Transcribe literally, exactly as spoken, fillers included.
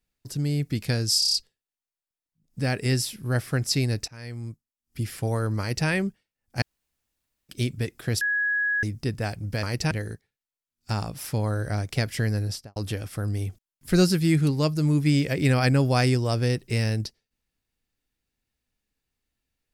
to me because that is referencing a time before my time. I eight-bit Chris did that in my time uh, for uh, capturing the nostalgia for me. For those of you who love the movie, uh, you know, I know why you love it, and